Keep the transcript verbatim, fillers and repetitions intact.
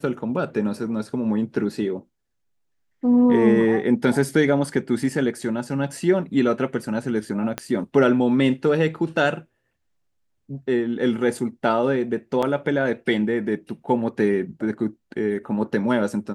el combate, no sé, no es como muy intrusivo. Mm, Eh, entonces tú digamos que tú sí seleccionas una acción y la otra persona selecciona una acción, pero al momento de ejecutar, el, el resultado de, de toda la pelea depende de tú cómo te, de cu- eh, cómo te muevas.